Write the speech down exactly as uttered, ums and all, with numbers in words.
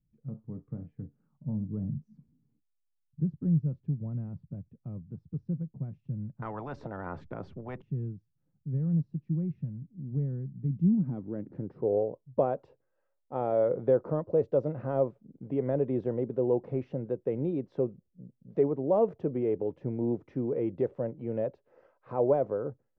upward pressure on rents. This brings us to one aspect of the specific question our listener asked us, which is they're in a situation where they do have rent control, but uh, their current place doesn't have the amenities or maybe the location that they need. So they would love to be able to move to a different unit. However,